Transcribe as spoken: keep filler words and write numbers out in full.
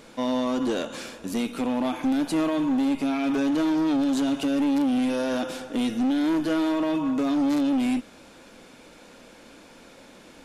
ذكر رحمة ربك عبده زكريا إذ نادى ربه